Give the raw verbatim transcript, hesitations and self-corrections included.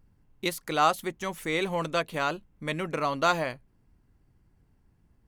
ਇਸ ਕਲਾਸ ਵਿੱਚੋਂ ਫੇਲ ਹੋਣ ਦਾ ਖਿਆਲ ਮੈਨੂੰ ਡਰਾਉਂਦਾ ਹੈ।